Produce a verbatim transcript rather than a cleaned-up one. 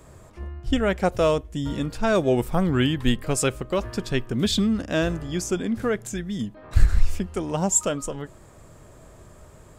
Here I cut out the entire war with Hungary because I forgot to take the mission and used an incorrect C V. I think the last time someone...